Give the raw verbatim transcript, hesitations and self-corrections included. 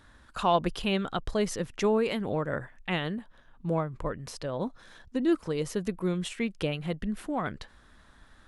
Call became a place of joy and order, and, more important still, the nucleus of the Groome Street gang had been formed.